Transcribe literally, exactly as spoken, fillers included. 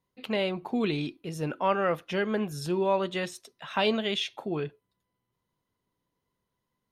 The nickname "Kuhli" is in honor of German zoologist Heinrich Kuhl.